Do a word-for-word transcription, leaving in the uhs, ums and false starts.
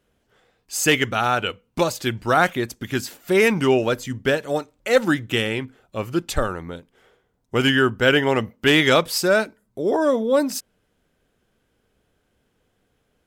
Say goodbye to busted brackets because FanDuel lets you bet on every game of the tournament. Whether you're betting on a big upset or a one